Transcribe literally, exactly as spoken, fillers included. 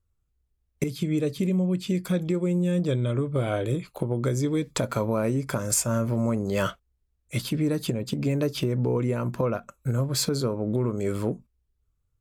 Ekibira kiri mu bukiikaddyo bw'ennyanja Nalubaale ku bugazi bw'ettaka bw'ayiika nsanvu mu nnya. Ekibira kino kigenda kyeboolya mpola n'obusozi obugulumivu